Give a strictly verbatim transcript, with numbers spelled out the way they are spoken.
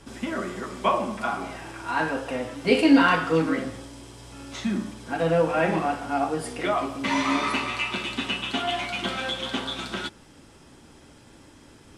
Superior bone power. Yeah, I look at digging my gunnery. Two. I don't know why, but I always get digging.